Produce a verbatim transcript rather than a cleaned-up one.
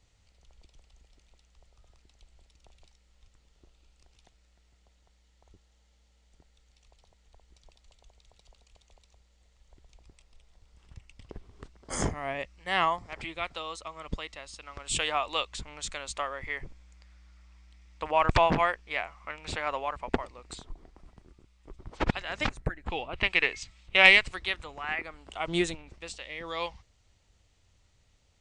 Alright, now, after you got those, I'm going to play test it and I'm going to show you how it looks. I'm just going to start right here. The waterfall part? Yeah, I'm going to show you how the waterfall part looks. I, th I think it's pretty cool. I think it is. Yeah, you have to forgive the lag. I'm, I'm using Vista Aero.